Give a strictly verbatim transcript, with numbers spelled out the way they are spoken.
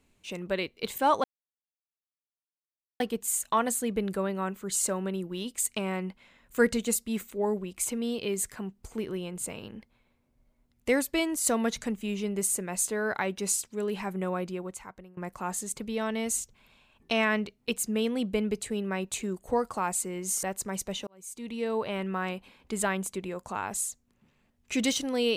but it, it felt like, like it's honestly been going on for so many weeks, and for it to just be four weeks to me is completely insane. There's been so much confusion this semester, I just really have no idea what's happening in my classes, to be honest. And it's mainly been between my two core classes, that's my specialized studio and my design studio class. Traditionally,